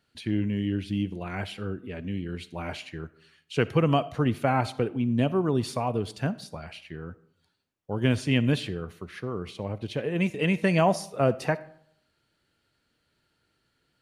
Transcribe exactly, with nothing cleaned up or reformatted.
to New Year's Eve last, or yeah, New Year's last year. So I put them up pretty fast, but we never really saw those temps last year. We're going to see them this year for sure. So I'll have to check. Any, anything else uh, tech